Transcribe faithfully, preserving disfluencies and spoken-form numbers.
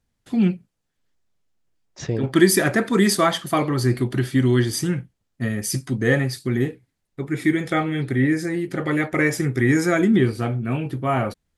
comum. Então, Sim. por isso, até por isso eu acho que eu falo pra você que eu prefiro hoje, assim, é, se puder, né, escolher, eu prefiro entrar numa empresa e trabalhar para essa empresa ali mesmo, sabe? Não, tipo, ah,